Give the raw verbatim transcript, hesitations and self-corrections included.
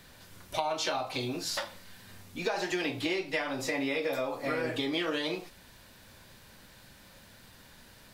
Pawn Shop Kings. You guys are doing a gig down in San Diego and right. gave me a ring.